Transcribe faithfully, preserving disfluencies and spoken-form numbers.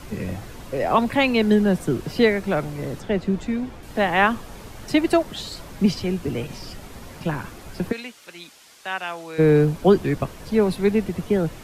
øh, omkring øh, midnatstid, cirka klokken treogtyve tyve, der er T V to's Michelle Bellage klar. Selvfølgelig, fordi der er der jo øh, rød løber. De har jo selvfølgelig dedikeret